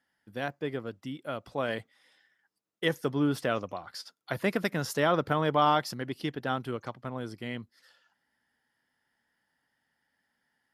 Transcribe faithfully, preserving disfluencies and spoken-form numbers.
that big of a de- uh, play if the Blues stay out of the box. I think if they can stay out of the penalty box and maybe keep it down to a couple penalties a game,